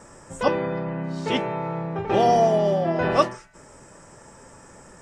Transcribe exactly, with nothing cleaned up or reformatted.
さん、し、ご、ろく。